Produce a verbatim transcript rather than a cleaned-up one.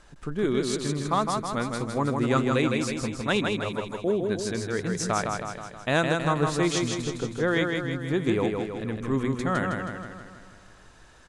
produced in consequence of one of the young ladies complaining of a coldness in her inside, and the conversation took a very convivial and improving turn.